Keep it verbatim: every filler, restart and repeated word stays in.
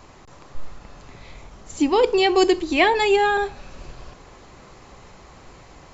сегодня буду пьяная